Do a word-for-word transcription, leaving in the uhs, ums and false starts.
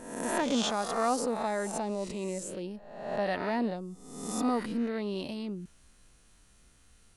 Second shots were also fired simultaneously, but at random, the smoke hindering the aim.